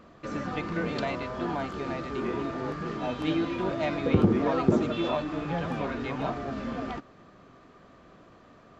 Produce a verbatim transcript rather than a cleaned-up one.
This is Victor United to Mike United equal uh, V U to M U A, calling C Q on two meter for a demo.